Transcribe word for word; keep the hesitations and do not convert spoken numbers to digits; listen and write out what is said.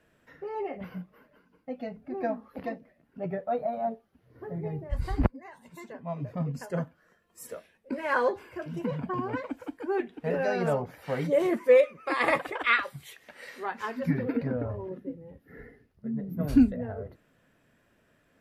Okay, good girl. Okay, there you go. Oi, oi, oi. There you go. Stop, Mum, Mum, stop. Stop. Now, come give it back. Good girl. There you go, you little freak. Give it back. Ouch. Right, I'll just do a little hold in it. It's not going to fit, Howard.